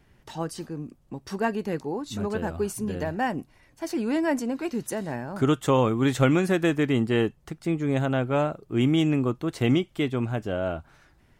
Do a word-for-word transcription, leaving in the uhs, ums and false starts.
더 지금 뭐 부각이 되고 주목을 맞아요. 받고 있습니다만 네. 사실 유행한 지는 꽤 됐잖아요. 그렇죠. 우리 젊은 세대들이 이제 특징 중에 하나가 의미 있는 것도 재밌게 좀 하자.